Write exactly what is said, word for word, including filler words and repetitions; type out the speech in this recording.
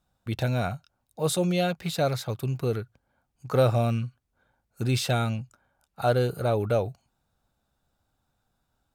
बिथाङा असमिया फीसार सावथुनफोर ग्रहण, रिशांग आरो राउडआव